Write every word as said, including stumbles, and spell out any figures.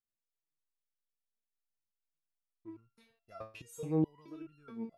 Hı hı. Ya pizzanın oraları biliyorum.